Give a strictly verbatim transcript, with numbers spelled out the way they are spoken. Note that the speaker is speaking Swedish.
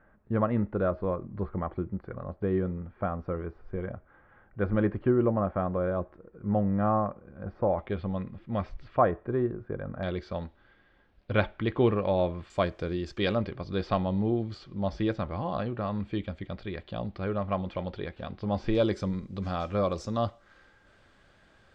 Gör man inte det så då ska man absolut inte se den. Alltså, det är ju en fanservice-serie. Det som är lite kul om man är fan då är att många saker som man mest fighter i serien är liksom replikor av fighter i spelen typ. Alltså det är samma moves. Man ser till exempel, ja, här gjorde han fyrkant, fyrkant, trekant. Här gjorde han framåt, framåt, trekant. Så man ser liksom de här rörelserna